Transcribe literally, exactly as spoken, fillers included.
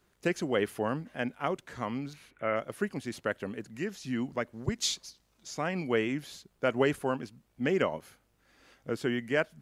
takes a waveform, and out comes uh, a frequency spectrum. It gives you like which sine waves that waveform is made of. Uh, so you get